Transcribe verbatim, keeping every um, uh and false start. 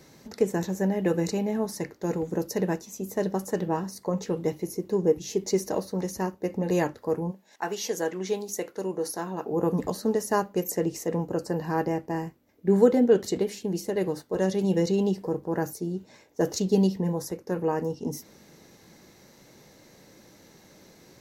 Jednotky zařazené do veřejného sektoru v roce dva tisíce dvacet dva skončil v deficitu ve výši tři sta osmdesát pět miliard korun a výše zadlužení sektoru dosáhla úrovni osmdesát pět celá sedm procenta H D P. Důvodem byl především výsledek hospodaření veřejných korporací zatříděných mimo sektor vládních institucí.